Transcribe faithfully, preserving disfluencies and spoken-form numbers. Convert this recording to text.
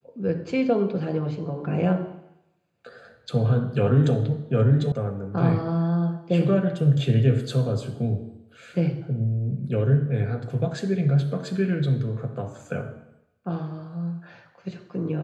며칠 정도 다녀오신 건가요? 저 한 열흘 정도? 열흘 정도 왔는데 아 네. 휴가를 좀 길게 붙여 가지고 네. 한 열흘? 네 한 구 박 십 일인가 십 박 십일 일 정도 갔다 왔었어요. 아 그러셨군요.